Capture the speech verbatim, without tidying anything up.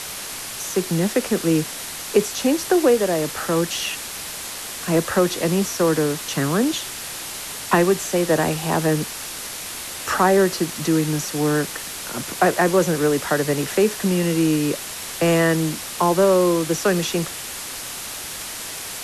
significantly, it's changed the way that I approach I approach any sort of challenge. I would say that I haven't, prior to doing this work, I, I wasn't really part of any faith community. And although the sewing machine